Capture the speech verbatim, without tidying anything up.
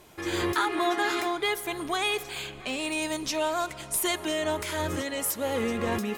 I'm on a whole different wave, ain't even drunk, sipping on confidence, swear you got me